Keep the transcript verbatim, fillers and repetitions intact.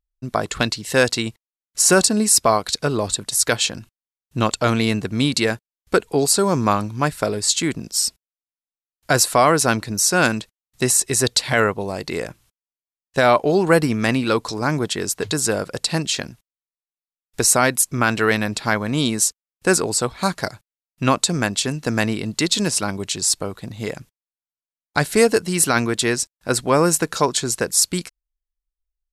by twenty thirty certainly sparked a lot of discussion, not only in the media, but also among my fellow students. As far as I'm concerned, this is a terrible idea. There are already many local languages that deserve attention. Besides Mandarin and Taiwanese, there's also Hakka, not to mention the many indigenous languages spoken here. I fear that these languages, as well as the cultures that speak